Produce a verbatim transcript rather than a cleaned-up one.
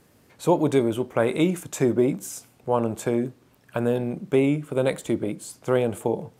So what we'll do is we'll play E for two beats, one and two, and then B for the next two beats, three and four.